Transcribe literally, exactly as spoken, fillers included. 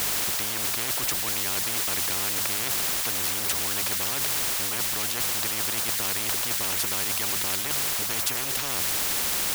Team के कुछ बुनियादी अरकान के तंजीम छोड़ने के बाद मैं प्रोजेक्ट डिलीवरी की तारीख की पासदारी के मुतालिक बेचैन था।